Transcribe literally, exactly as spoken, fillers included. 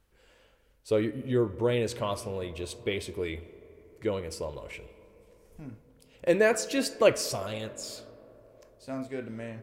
So your brain is constantly just basically going in slow motion. Hmm. And that's just like science. Sounds good to me.